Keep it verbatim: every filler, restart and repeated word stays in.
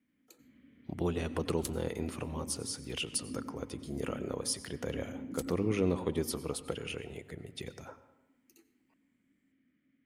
Более подробная информация содержится в докладе Генерального секретаря, который уже находится в распоряжении Комитета.